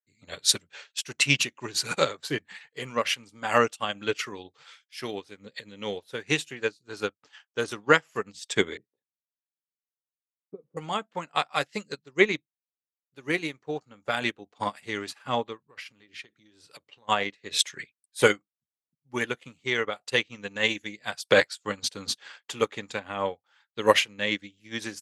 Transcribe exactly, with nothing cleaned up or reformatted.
you know, sort of strategic reserves in, in Russia's maritime littoral shores in the in the north. So history, there's there's a there's a reference to it. But from my point, I, I think that the really the really important and valuable part here is how the Russian leadership uses applied history. So we're looking here about taking the Navy aspects, for instance, to look into how the Russian Navy uses